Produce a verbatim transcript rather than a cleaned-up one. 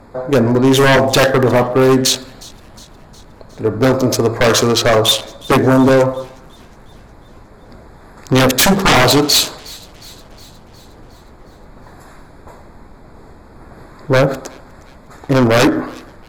Again, well, these are all decorative upgrades that are built into the price of this house. Big window. You have two closets. Left and right.